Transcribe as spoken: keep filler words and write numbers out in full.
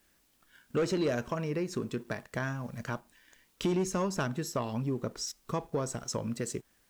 โดยเฉลี่ยข้อนี้ได้ ศูนย์จุดแปดเก้า นะครับ Key Result สามจุดสอง อยู่กับครอบครัวสะสมเจ็ดสิบ